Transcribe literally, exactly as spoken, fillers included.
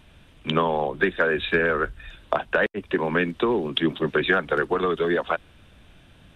no deja de ser hasta este momento un triunfo impresionante. Recuerdo que todavía falta